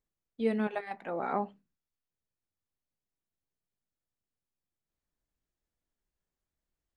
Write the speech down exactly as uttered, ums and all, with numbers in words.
Yo no la he probado.